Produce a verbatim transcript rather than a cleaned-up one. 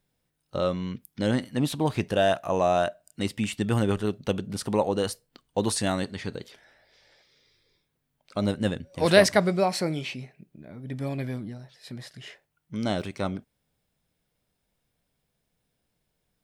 Um, nevím, nevím, co bylo chytré, ale nejspíš, kdyby ho nevyhodil, tak by dneska byla O D S o dost jiná, než je teď. A ne, nevím. O D S by byla silnější, kdyby ho nevyhodili, si myslíš? Ne, říkám,